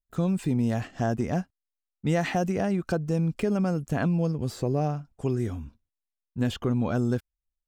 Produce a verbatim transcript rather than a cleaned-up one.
كن في مياه هادئة. مياه هادئة يقدم كلمة للتأمل والصلاة كل يوم. نشكر المؤلف